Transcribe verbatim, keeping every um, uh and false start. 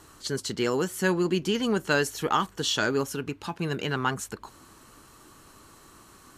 to deal with. So we'll be dealing with those throughout the show. We'll sort of be popping them in amongst the